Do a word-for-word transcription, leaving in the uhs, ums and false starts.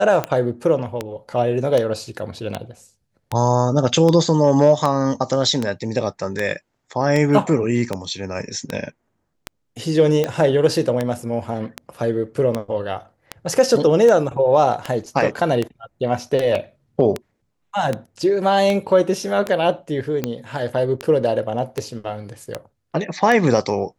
たらファイブプロの方を買われるのがよろしいかもしれないです。ああ、なんかちょうどその、モンハン新しいのやってみたかったんで、ファイブあ、プロいいかもしれないですね。非常に、はい、よろしいと思います。モンハンファイブプロの方が。まあしかしちょっとお値段の方は、はい、ちょっはい。とかなり下がってまして、ほう。まあ、じゅうまん円超えてしまうかなっていうふうに、はい、ファイブプロであればなってしまうんですよ。あれ、ファイブだと